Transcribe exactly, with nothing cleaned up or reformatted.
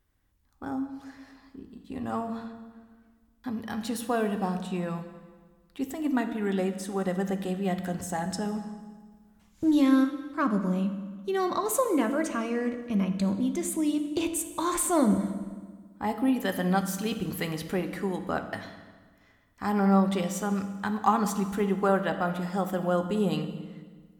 Well, you know, I'm, I'm just worried about you. Do you think it might be related to whatever they gave you at Consanto? Yeah, probably. You know, I'm also never tired, and I don't need to sleep. It's awesome! I agree that the not sleeping thing is pretty cool, but I don't know, Jess. I'm, I'm honestly pretty worried about your health and well-being.